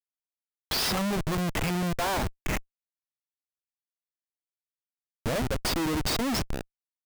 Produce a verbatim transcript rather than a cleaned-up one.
some of them came back. Well, let's see what it says.